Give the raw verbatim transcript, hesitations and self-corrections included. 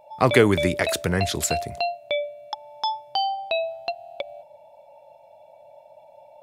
I'll go with the exponential setting.